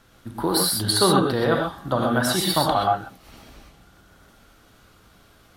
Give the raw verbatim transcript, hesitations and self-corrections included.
du Causse de Sauveterre dans le Massif central.